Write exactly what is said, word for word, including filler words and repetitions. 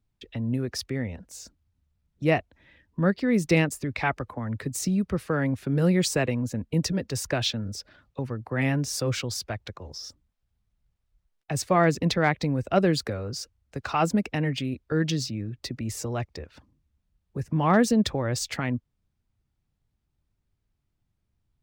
and new experience. Yet, Mercury's dance through Capricorn could see you preferring familiar settings and intimate discussions over grand social spectacles. As far as interacting with others goes, the cosmic energy urges you to be selective. With Mars in Taurus trine